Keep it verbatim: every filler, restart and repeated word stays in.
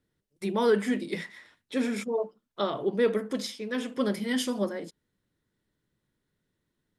礼貌的距离，就是说，呃，我们也不是不亲，但是不能天天生活在一起。